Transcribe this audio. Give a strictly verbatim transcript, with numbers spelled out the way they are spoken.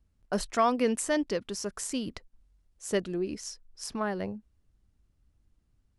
A strong incentive to succeed, said Louise, smiling.